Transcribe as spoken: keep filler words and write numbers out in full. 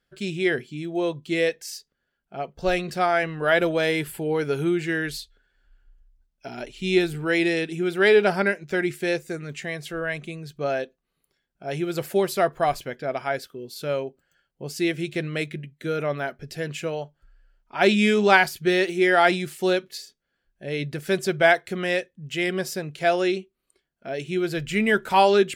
rookie here. He will get uh, playing time right away for the Hoosiers. Uh, he is rated. He was rated one hundred thirty-fifth in the transfer rankings, but uh, he was a four-star prospect out of high school. So we'll see if he can make it good on that potential. I U last bit here. I U flipped a defensive back commit, Jamison Kelly. Uh, he was a junior college